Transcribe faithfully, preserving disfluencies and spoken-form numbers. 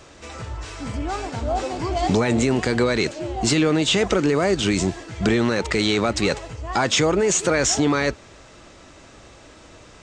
Блондинка говорит: зеленый чай продлевает жизнь. Брюнетка ей в ответ: а черный стресс снимает.